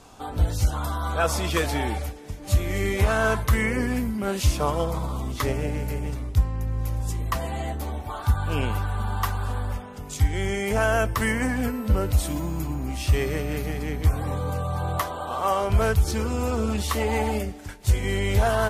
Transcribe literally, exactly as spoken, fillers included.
Merci Jésus. Tu as pu me changer. Hmm. Tu as pu me toucher. Oh, me toucher. Tu as